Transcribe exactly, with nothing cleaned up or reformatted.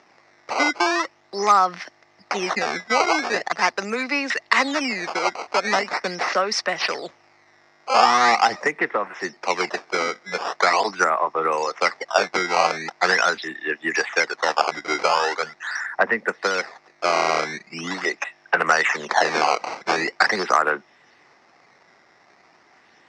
People love Disney. What is it about the movies and the music that makes them so special? Uh, I think it's obviously probably just the nostalgia of it all. It's like everyone, I mean, as you, you just said, it's like one hundred years old, and I think the first um, music animation came out, I think it was either